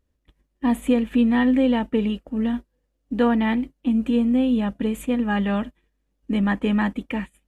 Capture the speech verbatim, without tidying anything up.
Hacia el final de la película, Donald entiende y aprecia el valor de matemáticas.